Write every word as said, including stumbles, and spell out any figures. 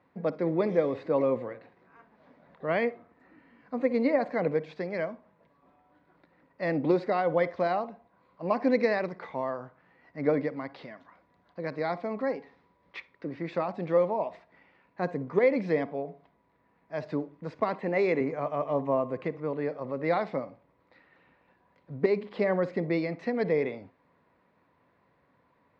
but the window is still over it, right? I'm thinking, yeah, it's kind of interesting, you know. And blue sky, white cloud. I'm not going to get out of the car and go get my camera. I got the iPhone, great. Took a few shots and drove off. That's a great example as to the spontaneity of, of uh, the capability of uh, the iPhone. Big cameras can be intimidating.